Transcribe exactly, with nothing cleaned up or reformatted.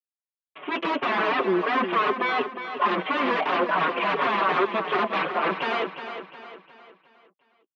司機大佬唔該快啲，行車與牛頭劇太後接咗部手機。